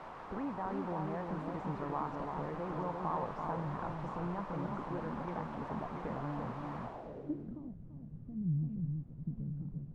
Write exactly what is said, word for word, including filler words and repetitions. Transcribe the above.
Three valuable American citizens are lost up there. They will follow somehow, to say nothing of the glitter factions of that bare land.